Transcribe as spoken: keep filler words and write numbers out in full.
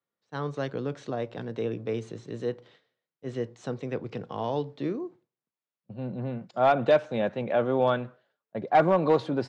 sounds like or looks like on a daily basis? Is it is it something that we can all do? Hmm, hmm. Um, definitely. I think everyone, like everyone goes through the